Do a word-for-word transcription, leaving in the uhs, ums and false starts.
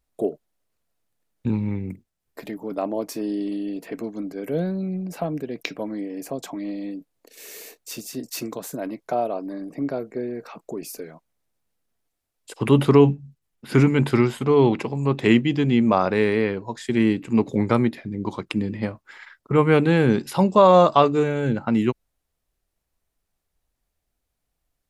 음, 그리고 나머지 대부분들은 사람들의 규범에 의해서 정해진 것은 아닐까라는 생각을 갖고 있어요. 저도 들어, 들으면 들을수록 조금 더 데이비드님 말에 확실히 좀 더 공감이 되는 것 같기는 해요. 그러면은 성과 악은 한 이 정도